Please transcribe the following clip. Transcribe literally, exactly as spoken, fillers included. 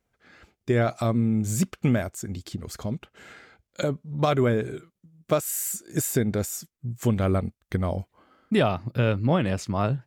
der am siebten März in die Kinos kommt. Äh, Manuel, was ist denn das Wunderland genau? Ja, äh, moin erstmal.